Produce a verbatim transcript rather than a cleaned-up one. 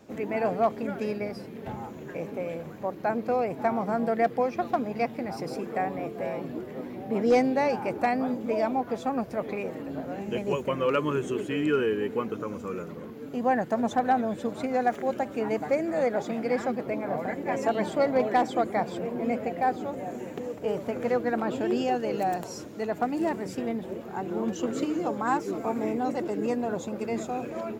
Primeros dos quintiles, este, por tanto estamos dándole apoyo a familias que necesitan este, vivienda y que están, digamos, que son nuestros clientes. De cu cuando hablamos de subsidio, ¿de, de cuánto estamos hablando? Y bueno, estamos hablando de un subsidio a la cuota que depende de los ingresos que tenga la familia. Se resuelve caso a caso. En este caso, este, creo que la mayoría de las, de las familias reciben algún subsidio, más o menos, dependiendo de los ingresos